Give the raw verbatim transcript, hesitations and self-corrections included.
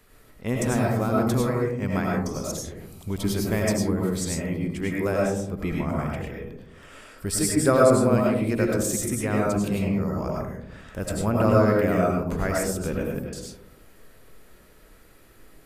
Anti-inflammatory and microcluster, which is a fancy word for saying you can drink less but be more hydrated. For sixty dollars a month, you can get up to sixty gallons of Kangaroo water. That's one dollar a gallon with priceless benefits.